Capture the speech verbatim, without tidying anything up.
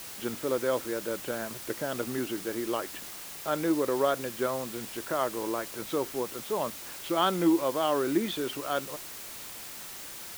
in Philadelphia at that time, the kind of music that he liked. I knew what a Rodney Jones in Chicago liked, and so forth and so on. So I knew of our releases. I,